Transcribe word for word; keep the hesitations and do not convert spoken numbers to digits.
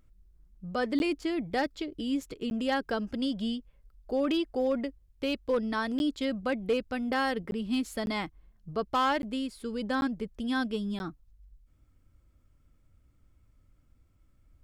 बदले च, Dutch east India company गी कोड़िकोड ते पोन्नानी च बड्डे भंडार गृहें सनै बपार दी सुविधां दित्तियां गेइयां।